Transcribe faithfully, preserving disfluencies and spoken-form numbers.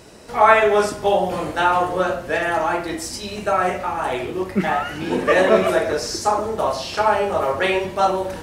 I was born, thou wert there, I did see thy eye look at me, then like the sun doth shine on a rain puddle.